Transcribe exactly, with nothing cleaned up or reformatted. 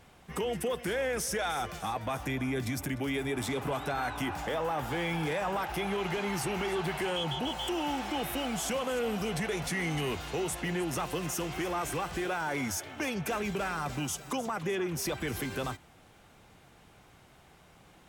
Com potência, a bateria distribui energia pro ataque. Ela vem, ela quem organiza o meio de campo. Tudo funcionando direitinho. Os pneus avançam pelas laterais, bem calibrados, com aderência perfeita na